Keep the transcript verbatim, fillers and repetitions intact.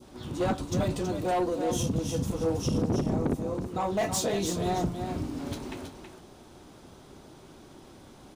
Je had de gemeente met belden, dus, dus het verzorgt soms heel veel. Nou, net zei ze,